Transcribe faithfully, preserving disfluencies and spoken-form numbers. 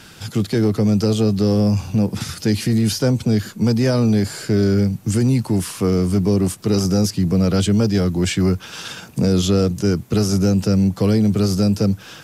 krótkiego komentarza do no, w tej chwili wstępnych medialnych y, wyników y, wyborów prezydenckich, bo na razie media ogłosiły, y, że y, prezydentem, kolejnym prezydentem